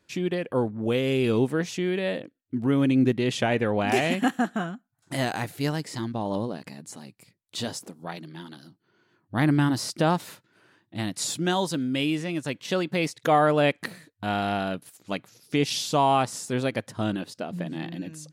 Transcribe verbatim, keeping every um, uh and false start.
shoot it or way overshoot it, ruining the dish either way. uh, I feel like Sambal Oleg adds like just the right amount of right amount of stuff, and it smells amazing. It's like chili paste, garlic, uh, like fish sauce. There's like a ton of stuff in it, and it's